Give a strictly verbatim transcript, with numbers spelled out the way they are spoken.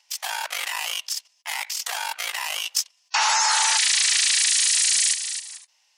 Exterminate! Exterminate!